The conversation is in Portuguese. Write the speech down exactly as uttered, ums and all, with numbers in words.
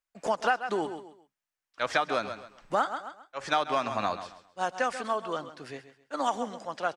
O contrato do... É o final do ano. Hã? É o final do ano, Ronaldo. Vai até o final do ano, tu vê. Eu não arrumo um contrato